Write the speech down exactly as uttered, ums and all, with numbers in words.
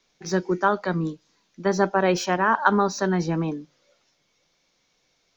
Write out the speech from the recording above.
executar el camí, desapareixerà amb el sanejament.